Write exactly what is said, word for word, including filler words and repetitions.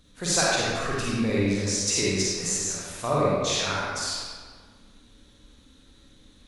For such a pretty maid as 'tis, this is a fine chance.